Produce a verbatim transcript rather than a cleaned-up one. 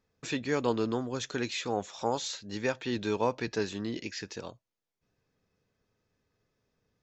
Figure dans de nombreuses collections en France, divers pays d'Europe, États-Unis, et cetera.